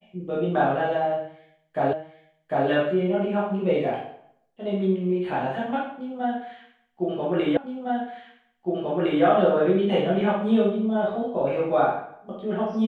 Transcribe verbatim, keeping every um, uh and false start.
Bởi mình bảo là là cả lớp thì nó đi học như vậy cả, cho nên mình mình khá là thắc mắc. Nhưng mà cũng có một lý do nữa, bởi vì mình thấy nó đi học nhiều nhưng mà không có hiệu quả, mặc dù học nhiều.